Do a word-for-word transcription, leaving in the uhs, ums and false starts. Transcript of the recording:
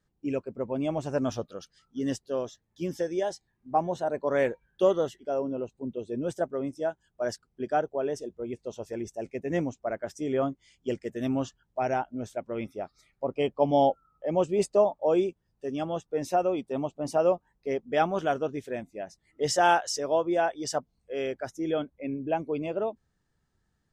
y lo que proponíamos hacer nosotros. Y en estos quince días vamos a recorrer todos y cada uno de los puntos de nuestra provincia para explicar cuál es el proyecto socialista, el que tenemos para Castilla y León y el que tenemos para nuestra provincia. Porque como hemos visto, hoy teníamos pensado y tenemos pensado que veamos las dos diferencias. Esa Segovia y esa eh, Castilla y León en blanco y negro,